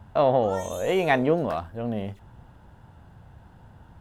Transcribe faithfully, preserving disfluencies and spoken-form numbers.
โอ้โหงานยุ่งเหรอช่วงนี้